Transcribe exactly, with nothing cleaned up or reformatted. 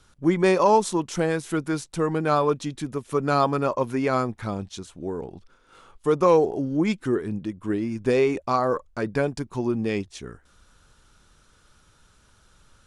We may also transfer this terminology to the phenomena of the unconscious world, for though weaker in degree, they are identical in nature.